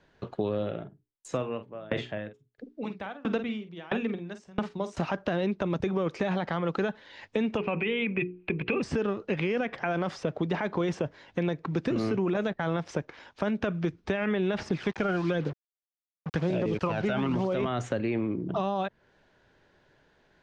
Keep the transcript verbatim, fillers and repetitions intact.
وتصرف بقى، عيش حياتك. وانت عارف ده بي... بيعلم الناس هنا في مصر، حتى انت اما تكبر وتلاقي اهلك عملوا كده، انت طبيعي بت... بتؤثر غيرك على نفسك، ودي حاجة كويسة انك بتؤثر امم. ولادك على نفسك، فانت بتعمل نفس الفكرة لولادك. انت فاهم؟ انت ايوه، بتربيهم فهتعمل ان هو ايه. مجتمع سليم. اه